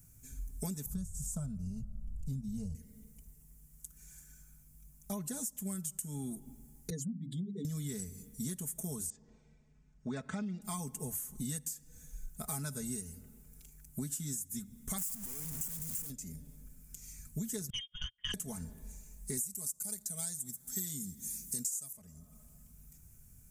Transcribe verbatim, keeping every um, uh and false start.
on the first Sunday in the year. I'll just want to, as we begin a new year, yet of course, we are coming out of yet another year, which is the past twenty twenty, which is that one, as it was characterized with pain and suffering.